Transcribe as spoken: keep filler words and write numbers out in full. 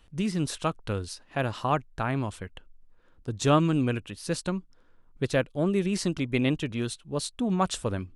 These instructors had a hard time of it. The German military system, which had only recently been introduced, was too much for them.